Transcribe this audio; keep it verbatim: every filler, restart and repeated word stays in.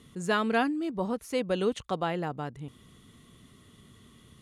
زامران میں بہت سے بلوچ قبائل آباد ہیں۔